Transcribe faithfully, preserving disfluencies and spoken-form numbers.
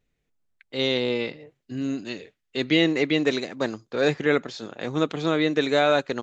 Eh, mm, eh, es bien, es bien delgada. Bueno, te voy a describir a la persona. Es una persona bien delgada que